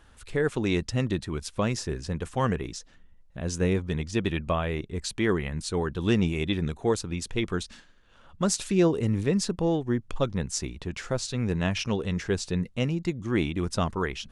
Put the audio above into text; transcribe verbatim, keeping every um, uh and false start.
carefully attended to its vices and deformities, as they have been exhibited by experience or delineated in the course of these papers, must feel invincible repugnancy to trusting the national interest in any degree to its operation.